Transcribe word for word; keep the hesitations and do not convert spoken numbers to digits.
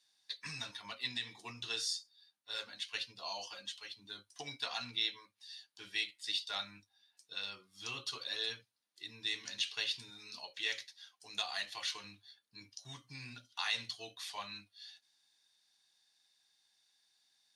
Dann kann man in dem Grundriss äh, entsprechend auch entsprechende Punkte angeben, bewegt sich dann äh, virtuell in dem entsprechenden Objekt, um da einfach schon einen guten Eindruck von